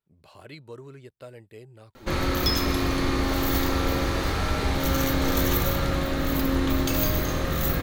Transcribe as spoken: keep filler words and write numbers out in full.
భారీ బరువులు ఎత్తాలంటే నాకు